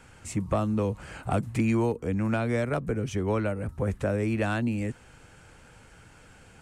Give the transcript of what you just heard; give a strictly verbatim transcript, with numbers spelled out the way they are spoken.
participando activo en una guerra, pero llegó la respuesta de Irán y es